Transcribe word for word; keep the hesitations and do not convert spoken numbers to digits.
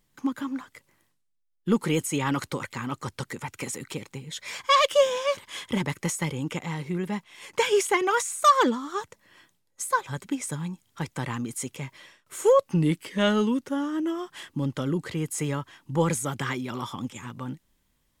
magamnak. Lukréciának torkának adt a következő kérdés. Egér! Rebegte szerénke elhűlve. De hiszen a szalad! Szalad bizony, hagyta rá Micike. Futni kell utána, mondta Lukrécia borzadájjal a hangjában.